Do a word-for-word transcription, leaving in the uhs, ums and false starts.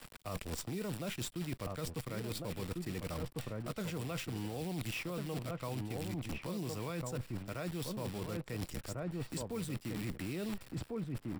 Атлас мира в нашей студии подкастов «Радио Свобода» в Телеграм, а также в нашем новом еще одном аккаунте в YouTube. Он называется «Радио Свобода. Контекст». Используйте ви пи эн, используйте